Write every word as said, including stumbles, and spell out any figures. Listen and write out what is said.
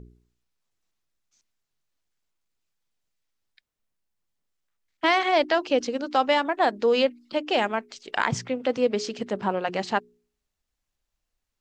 হ্যাঁ হ্যাঁ, এটাও খেয়েছি, কিন্তু তবে আমার না দইয়ের থেকে আমার আইসক্রিমটা দিয়ে বেশি খেতে ভালো লাগে। আর